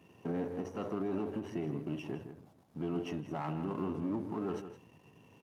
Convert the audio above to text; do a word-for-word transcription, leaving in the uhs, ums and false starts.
è stato reso più semplice, velocizzando lo sviluppo del